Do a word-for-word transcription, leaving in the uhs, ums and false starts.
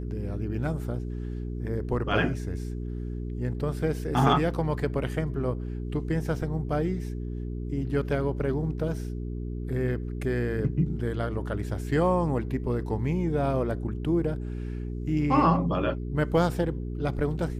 de adivinanzas eh, por ¿Vale? países. Y entonces eh, sería como que, por ejemplo, tú piensas en un país y yo te hago preguntas eh, que de la localización o el tipo de comida o la cultura. Y ah, vale. me puedes hacer las preguntas